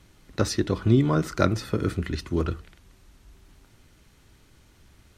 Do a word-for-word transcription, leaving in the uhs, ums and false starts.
das jedoch niemals ganz veröffentlicht wurde.